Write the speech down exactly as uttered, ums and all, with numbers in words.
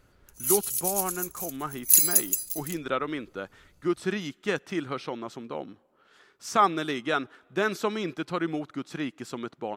Låt barnen komma hit till mig och hindra dem inte. Guds rike tillhör sådana som dem. Sannoliken, den som inte tar emot Guds rike som ett barn